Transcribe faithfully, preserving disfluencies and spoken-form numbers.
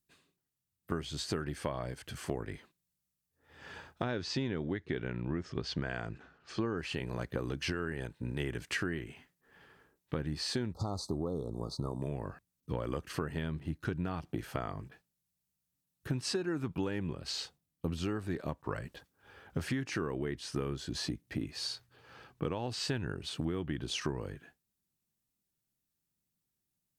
verses thirty-five to forty. I have seen a wicked and ruthless man, flourishing like a luxuriant native tree. But he soon passed away and was no more. Though I looked for him, he could not be found. Consider the blameless, observe the upright. A future awaits those who seek peace, but all sinners will be destroyed.